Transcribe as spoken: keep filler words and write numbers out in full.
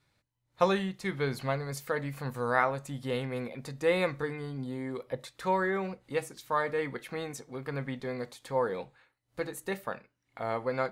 Hello YouTubers, my name is Freddy from Virality Gaming, and today I'm bringing you a tutorial. Yes, it's Friday, which means we're going to be doing a tutorial, but it's different. Uh, we're not